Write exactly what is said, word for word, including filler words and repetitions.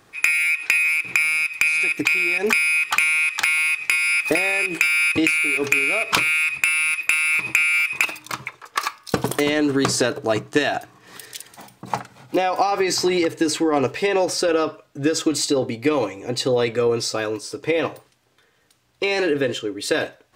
stick the key in, and basically open it up and reset like that. Now obviously if this were on a panel setup, this would still be going until I go and silence the panel, and it eventually reset.